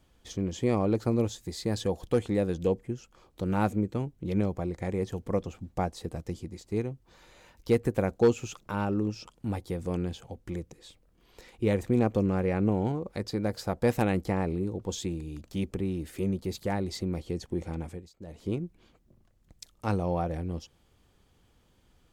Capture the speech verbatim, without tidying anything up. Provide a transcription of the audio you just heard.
Στην ουσία ο Αλέξανδρος θυσίασε οκτώ χιλιάδες ντόπιους, τον Άδμητο, γενναίο παλικάρι, έτσι ο πρώτος που πάτησε τα τείχη της Τύρο, και τετρακόσιους άλλους Μακεδόνες οπλίτες. Οι αριθμοί είναι από τον Αριανό, έτσι εντάξει θα πέθαναν κι άλλοι, όπως οι Κύπροι, οι Φοίνικες και άλλοι σύμμαχοι έτσι, που είχα αναφέρει στην αρχή, αλλά ο Αριανός